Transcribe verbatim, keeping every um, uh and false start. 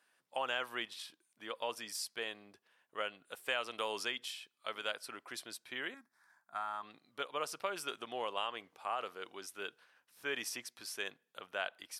on average, the Aussies spend around one thousand dollars each over that sort of Christmas period. Um, but but I suppose that the more alarming part of it was that thirty-six percent of that